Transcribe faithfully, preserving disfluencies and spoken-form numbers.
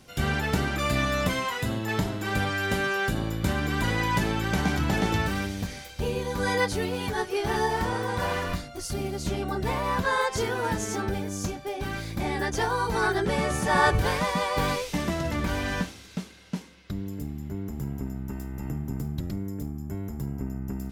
Even when I dream of you, the sweetest dream will never do. I still miss you, babe, and I don't wanna miss a thing.